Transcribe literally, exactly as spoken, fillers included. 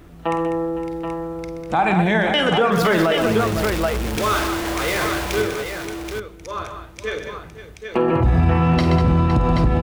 I didn't hear it. And the drums very lightly. The drums very lightly. One, I am, two, I am, two, one, two, one, two, two.